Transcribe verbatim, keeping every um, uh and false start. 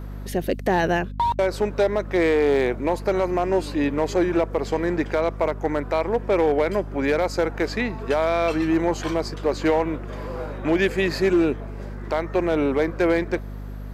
pues, afectada. Es un tema que no está en las manos y no soy la persona indicada para comentarlo, pero bueno, pudiera ser que sí. Ya vivimos una situación muy difícil tanto en el veinte veinte